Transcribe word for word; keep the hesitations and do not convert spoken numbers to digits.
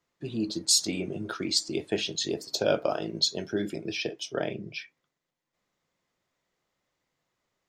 Superheated steam increased the efficiency of the turbines, improving the ship's range.